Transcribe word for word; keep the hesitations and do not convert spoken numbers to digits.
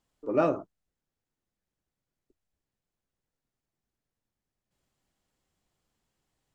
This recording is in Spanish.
otro lado.